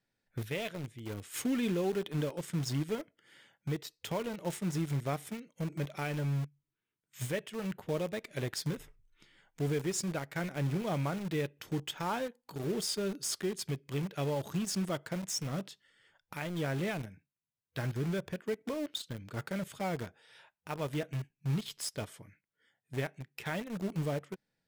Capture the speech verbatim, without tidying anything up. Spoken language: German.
Wären wir fully loaded in der Offensive, mit tollen offensiven Waffen und mit einem Veteran Quarterback, Alex Smith, wo wir wissen, da kann ein junger Mann, der total große Skills mitbringt, aber auch riesen Vakanzen hat, ein Jahr lernen. Dann würden wir Patrick Mahomes nehmen, gar keine Frage. Aber wir hatten nichts davon. Wir hatten keinen guten Wide Receiver.